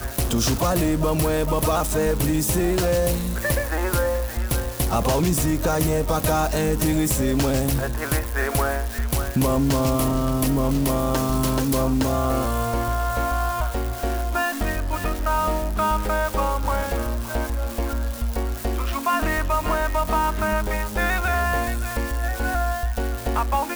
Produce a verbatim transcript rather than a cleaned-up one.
Toujours parler, bah moi, bah pas faire plus serré. À part musique, rien pas qu'à intéresser moi. Maman, maman, maman. Merci pour tout ça, on t'a fait pour moi. Toujours parler, bah moi, bah pas faire plus serré. À part